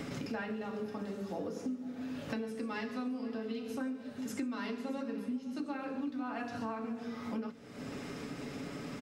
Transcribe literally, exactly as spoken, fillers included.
Die Kleinen lernen von den Großen. Dann das gemeinsame Unterwegssein, das gemeinsame, wenn es nicht so gut war, ertragen und auch